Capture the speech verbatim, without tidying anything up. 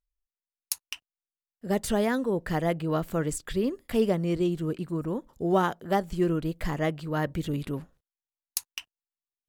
Gatriangle ka rangi wa forest green kaiganĩrĩirwo igũrũ wa gathiũrũrĩ ka rangi wa mbirũirũ.